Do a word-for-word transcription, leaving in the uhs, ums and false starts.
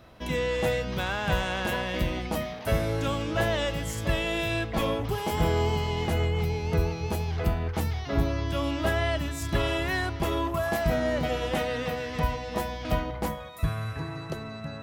Get mine. Don't let it slip away. Don't let it slip away.